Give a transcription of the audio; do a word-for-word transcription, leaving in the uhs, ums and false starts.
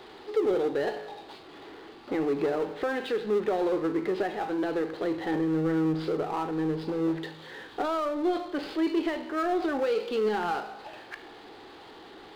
a little bit. There we go. Furniture's moved all over because I have another playpen in the room, so the ottoman is moved. Oh, look, the sleepyhead girls are waking up.